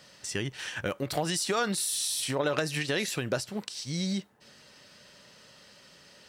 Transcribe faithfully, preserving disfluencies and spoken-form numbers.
série. Euh, on transitionne sur le reste du générique sur une baston qui